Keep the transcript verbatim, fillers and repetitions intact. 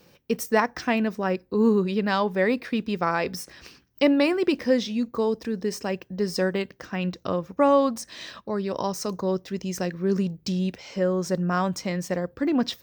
It's that kind of like, ooh, you know, very creepy vibes. And mainly because you go through this like deserted kind of roads, or you'll also go through these like really deep hills and mountains that are pretty much